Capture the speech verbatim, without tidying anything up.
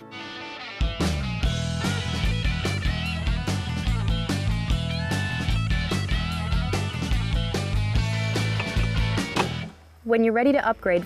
When you're ready to upgrade